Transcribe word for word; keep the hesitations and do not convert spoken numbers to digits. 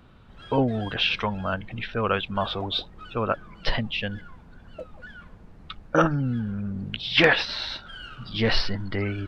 Oh, the strong man. Can you feel those muscles? Feel that tension? Um, yes! Yes, indeed.